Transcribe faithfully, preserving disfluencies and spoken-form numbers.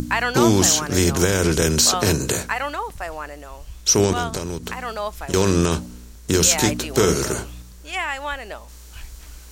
Uusi vid världens ände. Suomentanut Jonna Joskit Pöyrä.